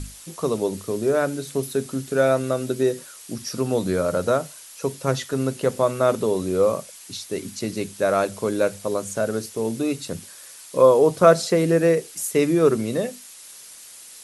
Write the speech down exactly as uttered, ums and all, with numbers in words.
Çok kalabalık oluyor hem de sosyo-kültürel anlamda bir uçurum oluyor arada. Çok taşkınlık yapanlar da oluyor. İşte içecekler, alkoller falan serbest olduğu için. O, o tarz şeyleri seviyorum yine.